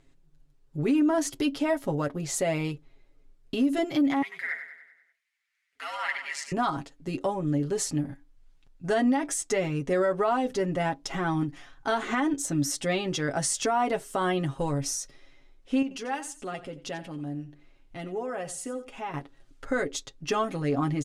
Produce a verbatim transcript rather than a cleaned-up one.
We must be careful what we say, even in anger. God is not the only listener. The next day there arrived in that town a handsome stranger astride a fine horse. He dressed like a gentleman and wore a silk hat perched jauntily on his